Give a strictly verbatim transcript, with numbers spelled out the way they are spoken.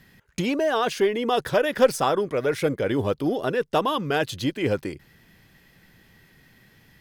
ટીમે આ શ્રેણીમાં ખરેખર સારું પ્રદર્શન કર્યું હતું અને તમામ મેચ જીતી હતી.